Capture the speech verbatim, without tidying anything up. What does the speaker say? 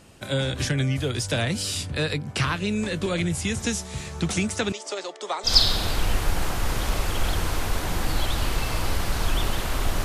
Äh, schönen Niederösterreich. Äh, Karin, du organisierst es. Du klingst aber nicht so, als ob du wanderst.